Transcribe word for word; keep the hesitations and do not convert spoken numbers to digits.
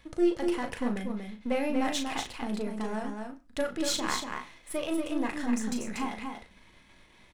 Simply a kept woman, woman. Very, very much kept, kept my dear fellow. fellow. Don't be Don't shy. Be shy. Say anything, Say anything that comes, that comes into your head. head.